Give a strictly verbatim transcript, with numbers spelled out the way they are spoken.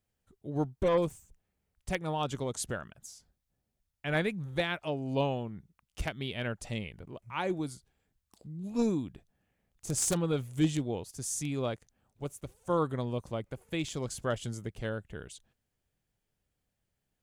were both technological experiments. And I think that alone kept me entertained. I was glued to some of the visuals to see, like, what's the fur going to look like, the facial expressions of the characters.